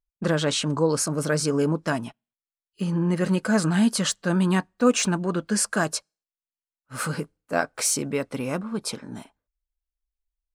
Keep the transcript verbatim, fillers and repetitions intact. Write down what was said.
— дрожащим голосом возразила ему Таня. «И наверняка знаете, что меня точно будут искать». «Вы так к себе требовательны».